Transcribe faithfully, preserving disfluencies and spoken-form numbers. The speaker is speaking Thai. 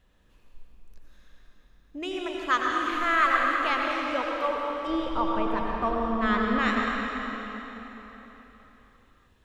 นี่มันครั้งที่ห้าแล้วที่แกไม่ยกเก้าอี้ออกไปจากตรงนั้นน่ะ